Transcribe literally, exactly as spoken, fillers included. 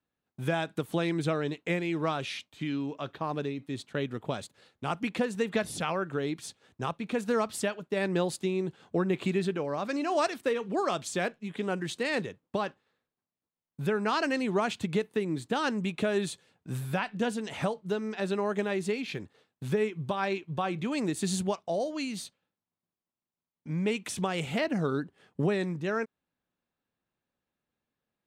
that the Flames are in any rush to accommodate this trade request. Not because they've got sour grapes, not because they're upset with Dan Milstein or Nikita Zadorov. And you know what? If they were upset, you can understand it. But they're not in any rush to get things done because that doesn't help them as an organization. They by by doing this, this is what always makes my head hurt when Darren